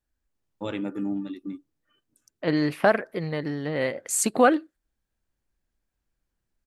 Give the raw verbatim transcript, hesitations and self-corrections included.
حواري ما بينهم هما الاثنين. الفرق ان ال- السيكوال